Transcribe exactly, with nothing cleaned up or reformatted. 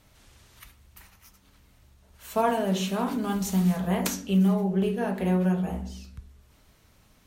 Fora d'això no ensenya res i no obliga a creure res.